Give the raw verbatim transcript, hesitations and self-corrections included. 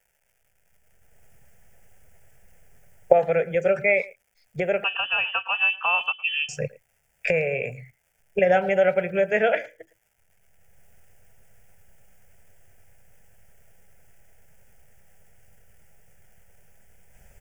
Wow, pero yo creo que, yo creo que que le dan miedo a la película de terror.